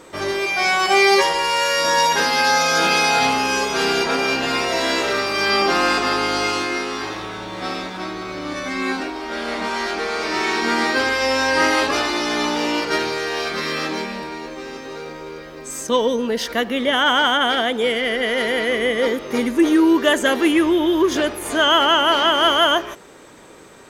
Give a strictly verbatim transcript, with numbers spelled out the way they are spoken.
Солнышко глянет, и вьюга завьюжится.